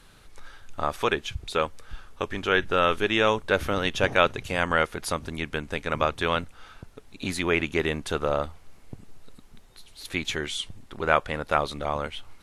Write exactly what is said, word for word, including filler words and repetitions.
uh, footage. So hope you enjoyed the video. Definitely check out the camera if it's something you've been thinking about doing. Easy way to get into the features without paying a thousand dollars.